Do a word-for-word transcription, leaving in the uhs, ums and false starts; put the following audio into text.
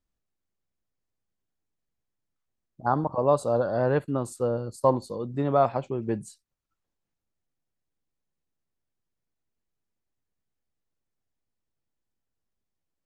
يا عم خلاص، عر- عرفنا الص- الصلصة، اديني بقى حشو البيتزا.